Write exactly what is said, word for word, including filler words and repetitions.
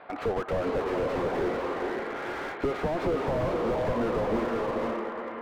and so we're going to do it. The response from your government